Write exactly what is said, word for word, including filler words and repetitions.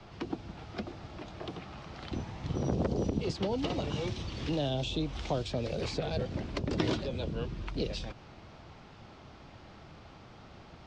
Hey, small one, want to move? No, she parks on the other side. You have enough room? Yes. Okay.